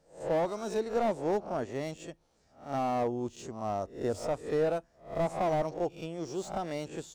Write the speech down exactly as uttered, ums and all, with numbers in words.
folga, mas ele gravou com a gente na última terça-feira para falar um pouquinho justamente